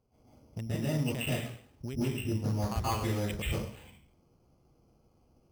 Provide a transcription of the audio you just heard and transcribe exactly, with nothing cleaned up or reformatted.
And then we'll check which is the more popular approach.